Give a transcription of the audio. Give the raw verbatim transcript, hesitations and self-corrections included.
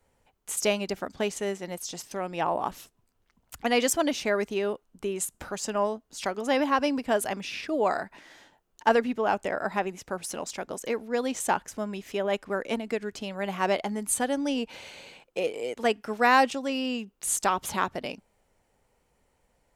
staying at different places, and it's just thrown me all off. And I just want to share with you these personal struggles I've been having, because I'm sure other people out there are having these personal struggles. It really sucks when we feel like we're in a good routine, we're in a habit, and then suddenly it, it like gradually stops happening.